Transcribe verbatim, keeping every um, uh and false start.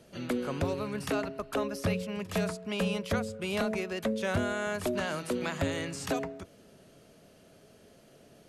Come over and start up a conversation with just me, and trust me, I'll give it a chance. Now take my hand, stop.